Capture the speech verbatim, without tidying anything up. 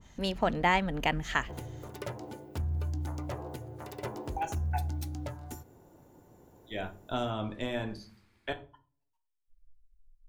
มีผลได้เหมือนกันค่ะYeah um and